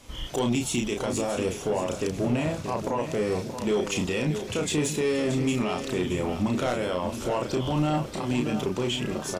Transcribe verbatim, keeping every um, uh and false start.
condiții de cazare foarte bune, aproape de Occident, ceea ce este minunat, cred eu. Mâncarea foarte bună, am venit pentru băi și relaxare.